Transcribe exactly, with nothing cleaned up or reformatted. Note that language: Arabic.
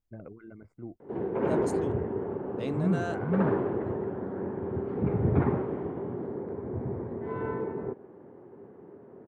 لا ولا مسلوق. لا مسلوق، لان انا